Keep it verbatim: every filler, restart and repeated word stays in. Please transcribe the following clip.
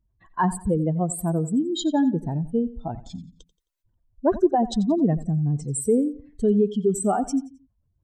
از پله ها سرازیر می شدن به طرف پارکینگ. وقتی بچه ها می رفتن مدرسه تا یکی دو ساعتی